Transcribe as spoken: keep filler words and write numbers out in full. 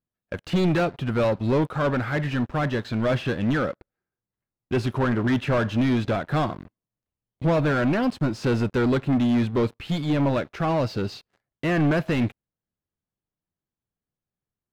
have teamed up to develop low-carbon hydrogen projects in Russia and Europe. This according to recharge news dot com. While their announcement says that they're looking to use both P E M electrolysis and methane